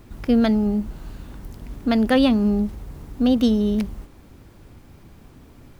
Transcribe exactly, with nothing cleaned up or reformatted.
คือมันมันก็ยังไม่ดี